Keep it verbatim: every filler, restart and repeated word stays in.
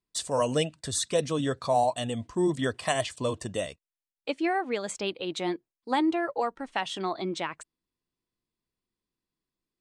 for a link to schedule your call and improve your cash flow today. If you're a real estate agent, lender, or professional in Jackson,